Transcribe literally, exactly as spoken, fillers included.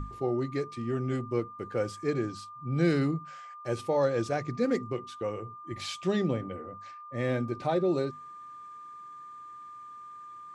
before we get to your new book, because it is new as far as academic books go, extremely new. And the title is